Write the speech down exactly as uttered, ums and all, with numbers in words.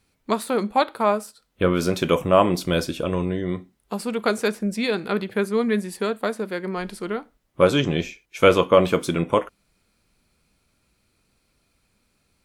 Machst du im Podcast? Ja, wir sind hier doch namensmäßig anonym. Achso, du kannst ja zensieren, aber die Person, wenn sie es hört, weiß ja, wer gemeint ist, oder? Weiß ich nicht. Ich weiß auch gar nicht, ob sie den Podcast